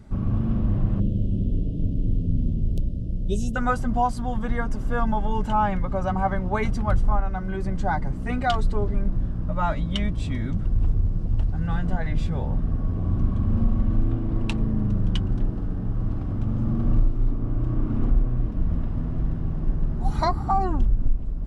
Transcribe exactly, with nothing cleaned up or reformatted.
This is the most impossible video to film of all time because I'm having way too much fun and I'm losing track. I think I was talking about YouTube. I'm not entirely sure.